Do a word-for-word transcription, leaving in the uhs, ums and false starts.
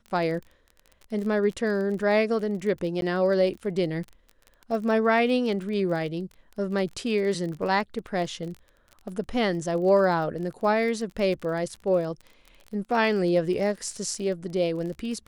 fire, and my return, draggled and dripping, an hour late for dinner, of my writing and rewriting, of my tears and black depression, of the pens I wore out and the quires of paper I spoiled, and finally of the ecstasy of the day when the peace